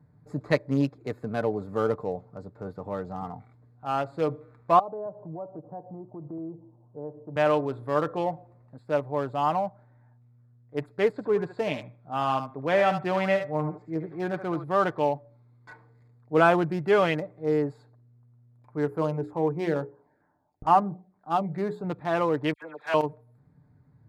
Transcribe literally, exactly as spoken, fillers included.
What's the technique if the metal was vertical as opposed to horizontal? Uh, so Bob asked what the technique would be if the metal was vertical instead of horizontal. It's basically the same. Um, the way I'm doing it, when, even if it was vertical, what I would be doing is, we are filling this hole here, I'm, I'm goosing the pedal or giving the pedal